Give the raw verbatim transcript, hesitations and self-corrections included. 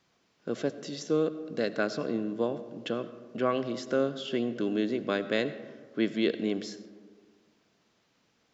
A festival that does not involve drunk hipsters swing to music by bands with weird names